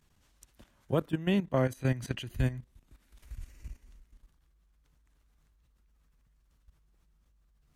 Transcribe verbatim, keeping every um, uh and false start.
What do you mean by saying such a thing?